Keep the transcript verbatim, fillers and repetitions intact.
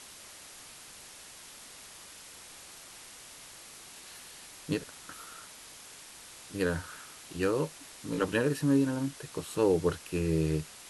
Mira, mira, yo, lo primero que se me viene a la mente es Kosovo, porque